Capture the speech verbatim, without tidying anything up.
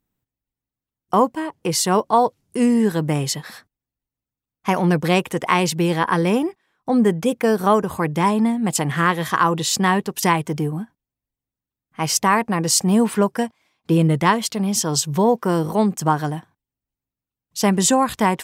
Opa is zo al uren bezig. Hij onderbreekt het ijsberen alleen om de dikke rode gordijnen met zijn harige oude snuit opzij te duwen. Hij staart naar de sneeuwvlokken die in de duisternis als wolken ronddwarrelen. Zijn bezorgdheid